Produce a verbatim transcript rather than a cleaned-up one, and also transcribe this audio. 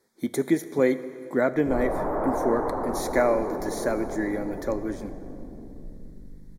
He took his plate, grabbed a knife and fork, and scowled at the savagery on the television.